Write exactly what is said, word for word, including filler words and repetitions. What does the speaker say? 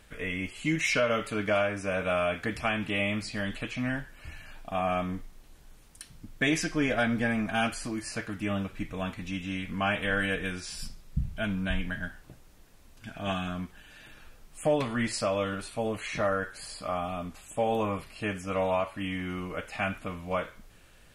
A huge shout out to the guys at uh, Good Time Games here in Kitchener. Um, basically, I'm getting absolutely sick of dealing with people on Kijiji. My area is a nightmare. Um, full of resellers, full of sharks, um, full of kids that'll offer you a tenth of what